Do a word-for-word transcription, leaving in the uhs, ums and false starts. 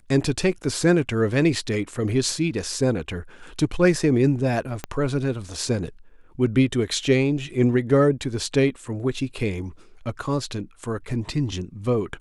and to take the senator of any state from his seat as senator to place him in that of President of the Senate would be to exchange, in regard to the state from which he came, a constant for a contingent vote.